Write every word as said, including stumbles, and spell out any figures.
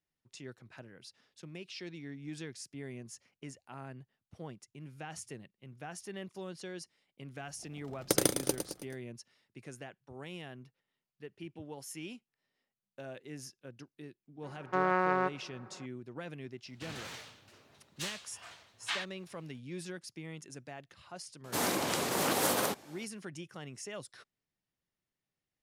to your competitors. So make sure that your user experience is on point. Invest in it. Invest in influencers. Invest in your website user experience, because that brand that people will see uh, is a, it will have a direct correlation to the revenue that you generate. Next, stemming from the user experience is a bad customer experience. Reason for declining sales